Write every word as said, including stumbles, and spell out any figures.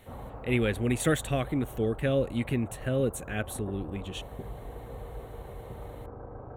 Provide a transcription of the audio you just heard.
Anyways, when he starts talking to Thorkel, you can tell it's absolutely just...